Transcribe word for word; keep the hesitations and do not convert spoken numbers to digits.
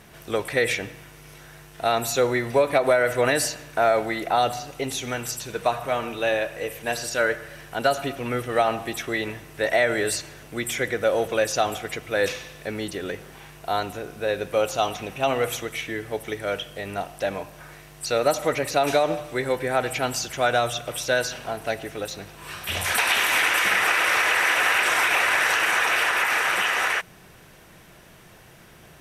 location. Um, so we work out where everyone is, uh, we add instruments to the background layer if necessary, and as people move around between the areas, we trigger the overlay sounds which are played immediately. And the, the bird sounds and the piano riffs which you hopefully heard in that demo. So that's Project Soundgarden. We hope you had a chance to try it out upstairs, and thank you for listening.